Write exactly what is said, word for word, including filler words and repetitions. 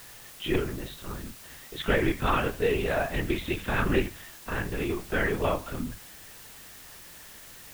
during this time. It's great to be part of the uh, N B C family, and uh, you're very welcome.